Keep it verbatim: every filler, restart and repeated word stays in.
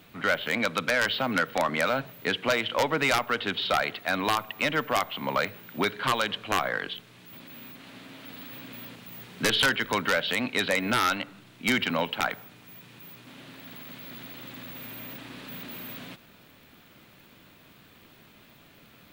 Dressing of the Bayer-Sumner formula is placed over the operative site and locked interproximally with college pliers. This surgical dressing is a non-eugenal type.